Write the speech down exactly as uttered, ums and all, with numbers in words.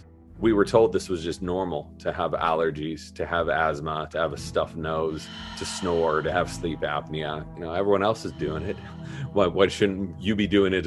we were told this was just normal to have allergies, to have asthma, to have a stuffed nose, to snore, to have sleep apnea. You know, everyone else is doing it. Why, why shouldn't you be doing it